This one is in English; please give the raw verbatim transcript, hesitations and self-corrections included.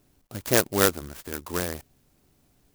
I can't wear them if they're gray.